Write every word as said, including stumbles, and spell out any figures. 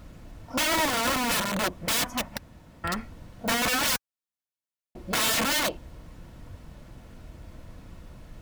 ข้อระบบราชการหรือยาให้